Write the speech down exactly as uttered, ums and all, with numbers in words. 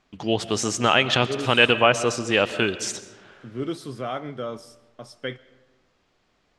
groß bist. Das ist eine Eigenschaft, würdest, von der du weißt, dass du sie erfüllst. Würdest du sagen, dass Aspekt